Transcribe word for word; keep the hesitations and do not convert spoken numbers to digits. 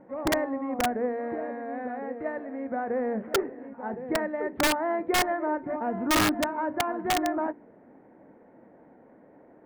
دل میبره دل میبره از گل تو گل من از روز ازل دل من